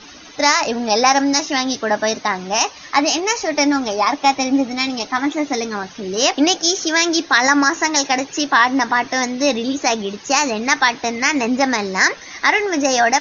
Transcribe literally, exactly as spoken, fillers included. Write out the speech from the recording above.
இவங்க எல்லாரும் தான் சிவாங்கி கூட போயிருக்காங்க. அது என்ன ஷூட்டுன்னு உங்க யாருக்கா தெரிஞ்சதுன்னா நீங்க கமெண்ட்ஸ்ல சொல்லுங்க மக்களே. இன்னைக்கு சிவாங்கி பல மாசங்கள் கழிச்சு பாடின பாட்டு வந்து ரிலீஸ் ஆகிடுச்சு. அது என்ன பாட்டுன்னா நெஞ்சமெல்லாம். அருண் விஜயோட